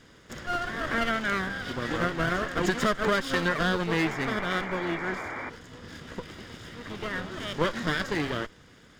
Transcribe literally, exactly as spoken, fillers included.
I don't know. It's a tough question. They're all amazing. Non-believers. What class are you going?